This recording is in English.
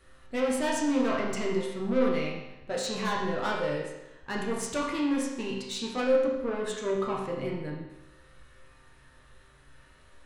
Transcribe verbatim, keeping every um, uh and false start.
They were certainly not intended for mourning, but she had no others, and with stockingless feet she followed the poor straw coffin in them.